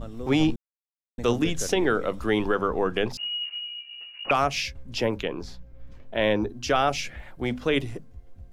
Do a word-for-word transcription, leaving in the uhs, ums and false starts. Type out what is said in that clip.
We, the lead singer of Green River Ordinance, Josh Jenkins. And Josh, we played